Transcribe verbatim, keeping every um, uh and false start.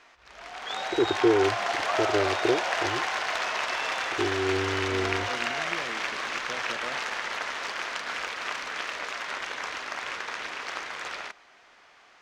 Creo que puedo cerrar atrás, ¿no? Eh...